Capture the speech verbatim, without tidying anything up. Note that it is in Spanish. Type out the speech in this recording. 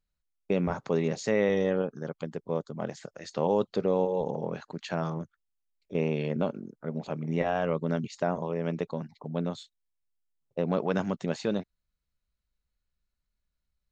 ¿Qué más podría ser? De repente puedo tomar esto, esto otro, o he escuchado eh, ¿no? algún familiar o alguna amistad, obviamente con, con buenos, eh, mu- buenas motivaciones.